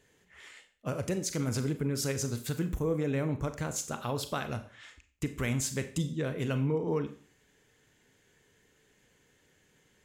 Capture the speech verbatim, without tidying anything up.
Og, og den skal man selvfølgelig benytte sig af, så selvfølgelig prøver vi at lave nogle podcasts, der afspejler det brands værdier eller mål,